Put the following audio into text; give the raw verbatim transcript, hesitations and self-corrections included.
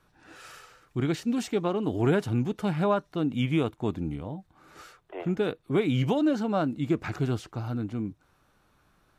우리가 신도시 개발은 오래전부터 해왔던 일이었거든요. 그런데 네. 왜 이번에서만 이게 밝혀졌을까 하는 좀